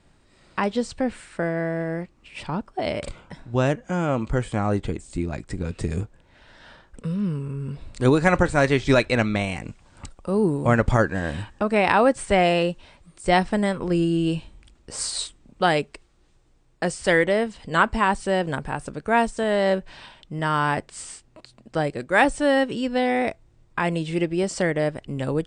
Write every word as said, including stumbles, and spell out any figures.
I just prefer chocolate. What um personality traits do you like to go to? Mm. What kind of personality traits do you like in a man? Oh, or in a partner? Okay, I would say definitely like assertive, not passive, not passive aggressive, not like aggressive either. I need you to be assertive, know what